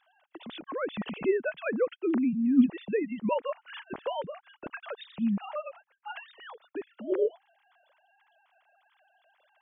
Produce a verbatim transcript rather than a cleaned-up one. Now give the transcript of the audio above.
It will surprise you to hear that I not only knew this lady's mother and father, but that I've seen her herself before.